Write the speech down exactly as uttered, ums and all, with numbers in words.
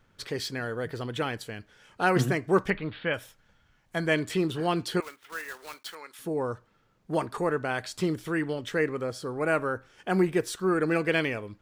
case scenario, right? Because I'm a Giants fan. I always mm-hmm. think we're picking fifth, and then teams one, two, and three, or one, two, and four want quarterbacks. Team three won't trade with us or whatever, and we get screwed, and we don't get any of them.